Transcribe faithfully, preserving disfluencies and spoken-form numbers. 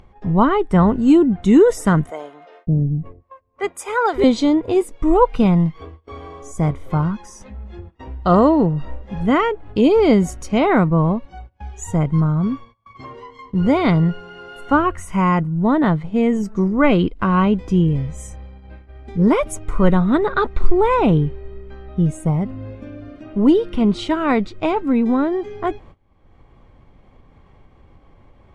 Why don't you do something? The television is broken, said Fox. Oh, that is terrible, said Mom. Then Fox had one of his great ideas. Let's put on a play, he said. We can charge everyone a